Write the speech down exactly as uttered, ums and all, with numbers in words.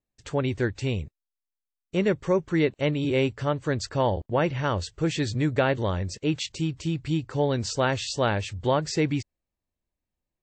twenty thirteen. Inappropriate N E A conference call, White House pushes new guidelines, H T T P colon slash slash blogsabi